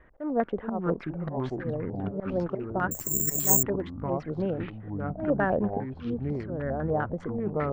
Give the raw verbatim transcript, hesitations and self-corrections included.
Some wretched hovels with thatched ceilings, resembling great boxes, after which the place was named, lay about in a confused disorder on the opposite bank.